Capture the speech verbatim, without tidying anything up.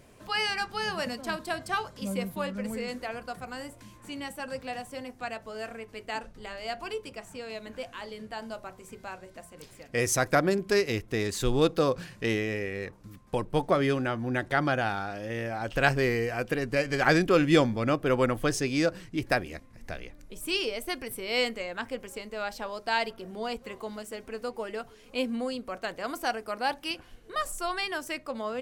puedo, no puedo, bueno, chau, chau, chau, y no, se no, fue no, el presidente Alberto Fernández sin hacer declaraciones para poder respetar la veda política, sí, obviamente alentando a participar de estas elecciones. Exactamente, este, su voto, eh, por poco había una, una cámara eh, atrás de, atrás de, de, adentro del biombo, ¿no? Pero bueno, fue seguido y está bien. Está bien. Y sí, es el presidente, además que el presidente vaya a votar y que muestre cómo es el protocolo, es muy importante. Vamos a recordar que más o menos es como